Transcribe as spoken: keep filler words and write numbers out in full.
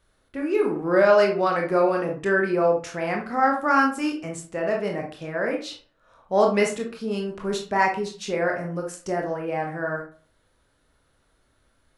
Do you really want to go in a dirty old tram car, Phronsie, instead of in a carriage?" Old Mister King pushed back his chair and looked steadily at her.